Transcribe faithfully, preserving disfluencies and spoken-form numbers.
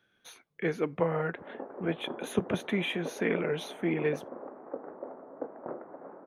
Is a bird which superstitious sailors feel is